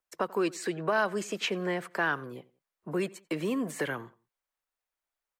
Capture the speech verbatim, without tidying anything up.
Спокоить судьба, высеченная в камне. Быть Виндзором.